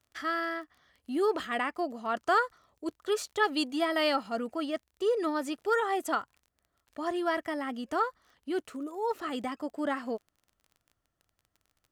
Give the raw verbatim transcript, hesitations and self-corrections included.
हा! यो भाडाको घर त उत्कृष्ट विद्यालयहरूको यति नजिक पो रहेछ। परिवारका लागि त यो ठुलो फाइदाको कुरा हो।